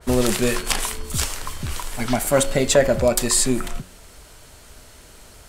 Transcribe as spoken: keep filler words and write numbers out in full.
A little bit. Like my first paycheck, I bought this suit.